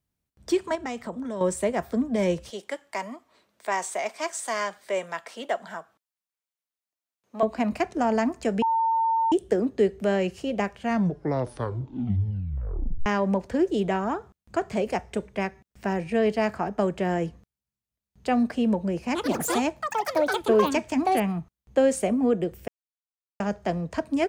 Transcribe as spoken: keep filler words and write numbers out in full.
Chiếc máy bay khổng lồ sẽ gặp vấn đề khi cất cánh và sẽ khác xa về mặt khí động học. Một hành khách lo lắng cho biết ý tưởng tuyệt vời khi đặt ra một loạt phản ứng vào một thứ gì đó có thể gặp trục trặc và rơi ra khỏi bầu trời. Trong khi một người khác nhận xét, tôi chắc chắn rằng tôi sẽ mua được vé cho tầng thấp nhất